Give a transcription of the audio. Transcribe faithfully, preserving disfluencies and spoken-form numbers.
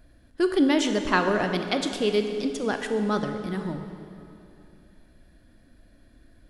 Who can measure the power of an educated, intellectual mother in a home?